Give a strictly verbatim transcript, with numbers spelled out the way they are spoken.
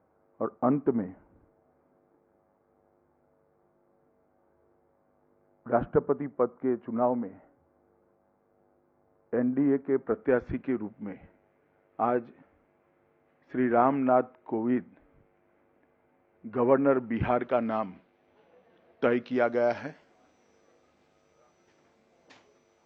और अंत में राष्ट्रपति पद के चुनाव में एनडीए के प्रत्याशी के रूप में आज श्री रामनाथ कोविंद गवर्नर बिहार का नाम तय किया गया है।